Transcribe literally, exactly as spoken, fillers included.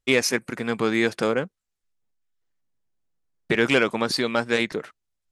y hacer porque no he podido hasta ahora. Pero claro, como ha sido más de editor.